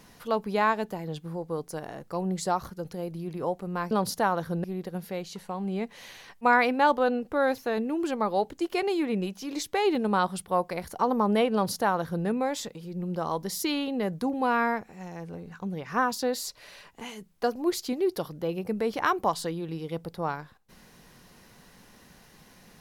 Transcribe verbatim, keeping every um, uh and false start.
Afgelopen jaren, tijdens bijvoorbeeld uh, Koningsdag, dan treden jullie op en maken Nederlandstaligen jullie er een feestje van hier. Maar in Melbourne, Perth, uh, noem ze maar op, die kennen jullie niet. Jullie spelen normaal gesproken echt allemaal Nederlandstalige nummers. Je noemde al De Scene, uh, Doe Maar, uh, André Hazes. Uh, dat moest je nu toch, denk ik, een beetje aanpassen, jullie repertoire.